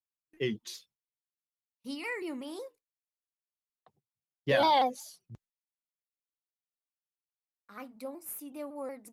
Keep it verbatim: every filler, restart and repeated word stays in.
Eight. Here, you mean? Yeah. Yes. I don't see the words